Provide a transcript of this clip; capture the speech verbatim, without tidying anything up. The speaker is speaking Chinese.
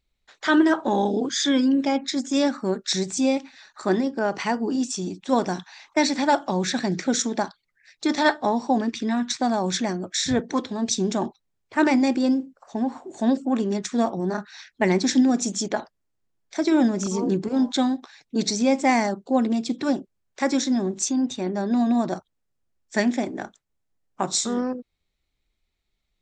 他们的藕是应该直接和直接和那个排骨一起做的，但是它的藕是很特殊的，就它的藕和我们平常吃到的藕是两个是不同的品种。他们那边洪湖洪湖里面出的藕呢，本来就是糯叽叽的，它就是糯叽叽，你不用哦，蒸，你直接在锅里面去炖，它就是那种清甜的、糯糯的、粉粉的，好吃。嗯，